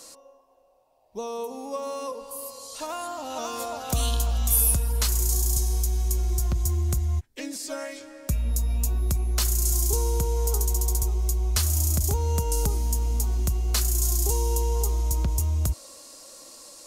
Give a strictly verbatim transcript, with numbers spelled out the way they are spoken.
Whoa, whoa, oh. Insane.